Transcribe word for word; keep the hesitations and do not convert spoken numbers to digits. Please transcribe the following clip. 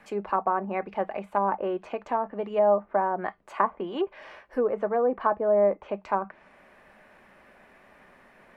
to pop on here because I saw a TikTok video from Teffy, who is a really popular TikTok